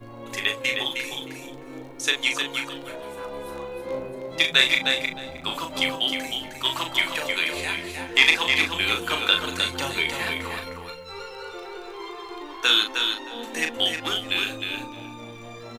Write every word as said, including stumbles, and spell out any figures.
thì đến đi bốn thì xem như xem như trước đây trước đây cũng không chịu bốn cũng không chịu cho người khác, hiện nay không chịu nữa, không cần có thể cho người khác. Từ từ thêm một bước nữa